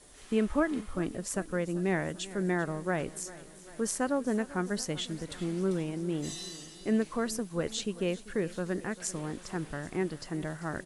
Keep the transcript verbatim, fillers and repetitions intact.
The important point of separating marriage from marital rights was settled in a conversation between Louis and me, in the course of which he gave proof of an excellent temper and a tender heart.